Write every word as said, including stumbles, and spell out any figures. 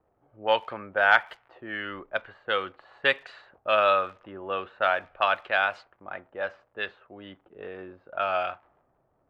Welcome back to episode six of the Low Side Podcast. My guest this week is uh,